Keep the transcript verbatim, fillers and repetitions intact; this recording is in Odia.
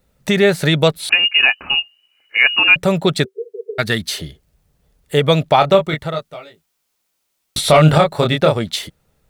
ଥିରେ ଶ୍ରୀବତ୍ସଙ୍କୁ ଚିତ୍ରାଯାଇଛି ଏବଂ ପାଦପୀଠର ତଳେ ଷଣ୍ଢ ଖୋଦିତ ହୋଇଛି।